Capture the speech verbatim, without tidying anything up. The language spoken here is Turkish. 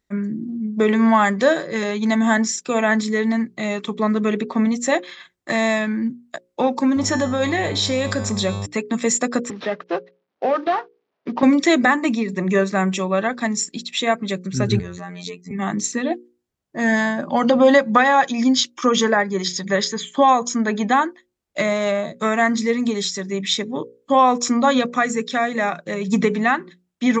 bölümü vardı. Ee, yine mühendislik öğrencilerinin e, toplandığı böyle bir komünite. Ee, o komünitede böyle şeye katılacaktı, Teknofest'e katılacaktı. Orada komüniteye ben de girdim gözlemci olarak. Hani hiçbir şey yapmayacaktım, sadece gözlemleyecektim mühendisleri. Ee, orada böyle bayağı ilginç projeler geliştirdiler. İşte su altında giden e, öğrencilerin geliştirdiği bir şey bu. Su altında yapay zeka ile e, gidebilen